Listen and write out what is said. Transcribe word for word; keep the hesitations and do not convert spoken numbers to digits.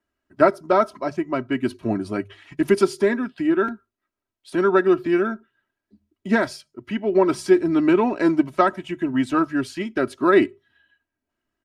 That's that's I think my biggest point is like if it's a standard theater, standard regular theater, yes, people want to sit in the middle, and the fact that you can reserve your seat, that's great.